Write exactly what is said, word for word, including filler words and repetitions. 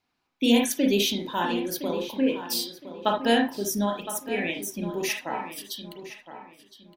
The expedition party was well equipped, but Burke was not experienced in bushcraft.